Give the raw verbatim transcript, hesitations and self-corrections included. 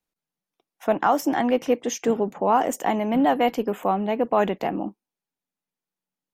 Von außen angeklebtes Styropor ist eine minderwertige Form der Gebäudedämmung.